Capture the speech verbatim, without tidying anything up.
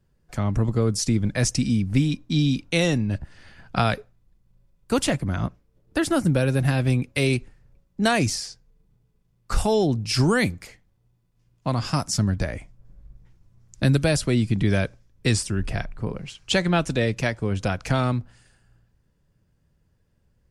Com, promo code Steven, S T E V E N. Uh, go check them out. There's nothing better than having a nice cold drink on a hot summer day. And the best way you can do that is through Cat Coolers. Check them out today, cat coolers dot com.